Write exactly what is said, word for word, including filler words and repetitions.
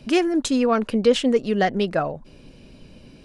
give them to you on condition that you let me go.